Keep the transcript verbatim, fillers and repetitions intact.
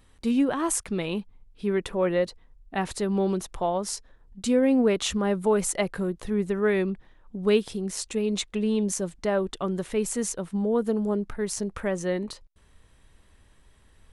"Do you ask me?" he retorted, after a moment's pause, during which my voice echoed through the room, waking strange gleams of doubt on the faces of more than one person present.